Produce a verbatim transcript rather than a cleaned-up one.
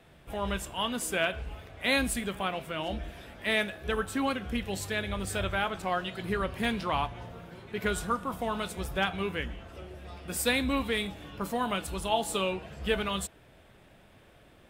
performance on the set and see the final film. And there were two hundred people standing on the set of Avatar, and you could hear a pin drop because her performance was that moving. The same moving performance was also given on